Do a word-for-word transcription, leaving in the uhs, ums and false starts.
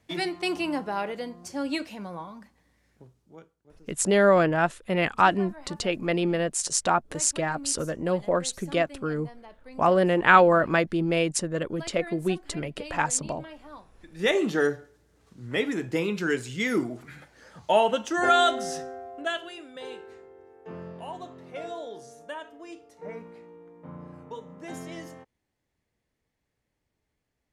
I've been thinking about it until you came along. What, what it's narrow enough, and it oughtn't to take many minutes to stop this gap so that no horse could get through, while in an hour it might be made so that it would take a week to make it passable. Danger? Maybe the danger is you. All the drugs that we make, all the pills that we take. Well, this is